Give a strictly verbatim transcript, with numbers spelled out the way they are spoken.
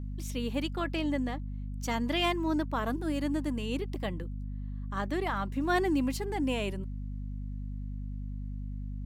ശ്രീഹരിക്കോട്ടയിൽ നിന്ന് ചന്ദ്രയാൻ മൂന്ന് പറന്നുയരുന്നത് നേരിട്ട് കണ്ടു. അതൊരു അഭിമാന നിമിഷം തന്നെയായിരുന്നു.